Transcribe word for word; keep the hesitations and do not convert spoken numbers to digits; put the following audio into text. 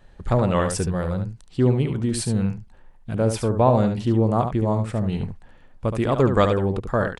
Pellinore, said Merlin, he will meet with you soon, and as for Balin, he will not be long from you. But the other brother will depart,